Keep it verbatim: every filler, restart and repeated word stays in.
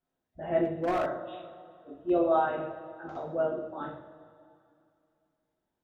The head is large, with P O I uh, well defined.